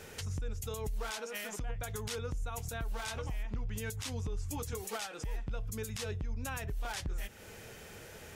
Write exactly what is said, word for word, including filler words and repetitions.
Sinister riders, super bag gorillas, Southside riders, Nubian cruisers, full tilt riders, La Familia United bikers.